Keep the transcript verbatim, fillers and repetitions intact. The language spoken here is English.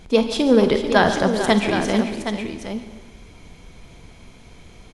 The accumulated dust of centuries, eh?